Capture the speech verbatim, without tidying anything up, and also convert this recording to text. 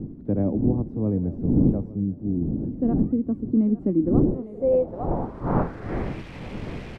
které obohacovaly mysl účastníků. Která aktivita se ti nejvíce líbila? Asi